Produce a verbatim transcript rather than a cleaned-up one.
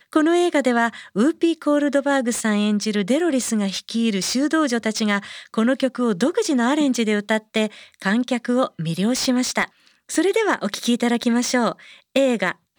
この映画ではウーピー・コールドバーグさん演じるデロリスが率いる修道女たちがこの曲を独自のアレンジで歌って観客を魅了しました。それではお聴きいただきましょう。映画